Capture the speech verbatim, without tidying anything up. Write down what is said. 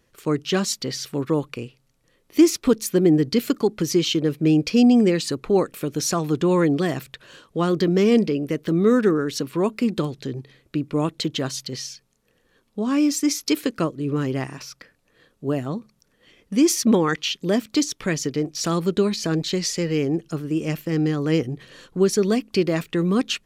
for justice for Roque. This puts them in the difficult position of maintaining their support for the Salvadoran left while demanding that the murderers of Roque Dalton be brought to justice. Why is this difficult, you might ask? Well, this March, leftist President Salvador Sanchez Cerén of the F M L N was elected after much